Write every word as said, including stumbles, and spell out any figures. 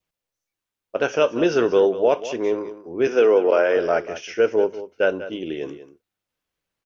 But I felt miserable watching him wither away like a shriveled dandelion.